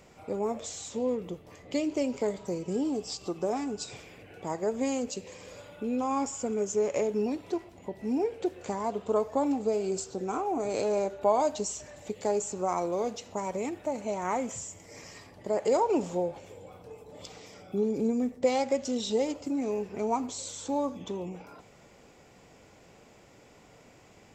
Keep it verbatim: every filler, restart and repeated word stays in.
É um absurdo. Quem tem carteirinha de estudante, paga vinte. Nossa, mas é, é muito, muito caro. O Procon não vê isso, não? É, pode ficar esse valor de quarenta reais? Pra... Eu não vou. Não, não me pega de jeito nenhum. É um absurdo.